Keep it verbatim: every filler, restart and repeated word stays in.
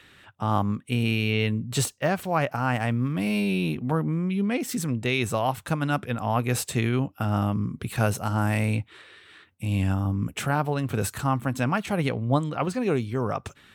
Um, and just F Y I, I may, we're, you may see some days off coming up in August too, um, because I am traveling for this conference. I might try to get one. I was going to go to Europe